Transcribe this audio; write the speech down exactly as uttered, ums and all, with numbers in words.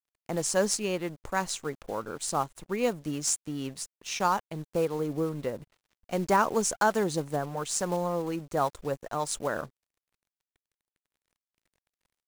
An Associated Press reporter saw three of these thieves shot and fatally wounded, and doubtless others of them were similarly dealt with elsewhere.